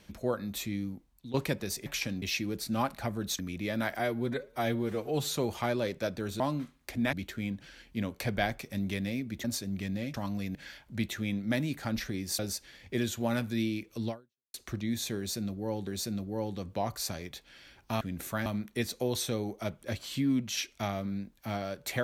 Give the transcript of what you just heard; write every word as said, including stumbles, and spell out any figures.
important to look at this addiction issue. It's not covered in media. And I, I would I would also highlight that there's a strong connection between, you know, Quebec and Guinea, between and Guinea, strongly between many countries, as it is one of the largest producers in the world, or in the world of bauxite. Um, between France, um, it's also a, a huge um, uh, territory.